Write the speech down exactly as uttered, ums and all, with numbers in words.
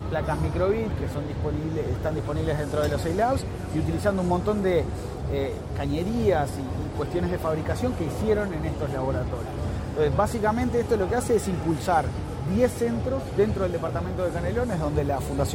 Placas microbit que son disponibles, están disponibles dentro de los A-Labs y utilizando un montón de eh, cañerías y, y cuestiones de fabricación que hicieron en estos laboratorios. Entonces, básicamente esto lo que hace es impulsar diez centros dentro del departamento de Canelones, donde la Fundación